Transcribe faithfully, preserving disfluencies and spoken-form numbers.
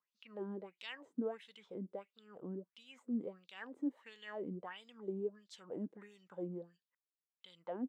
gerade ganz neu für dich entdecken und diesen in ganzer Fülle in deinem Leben zum Erblühen bringen. Denn dazu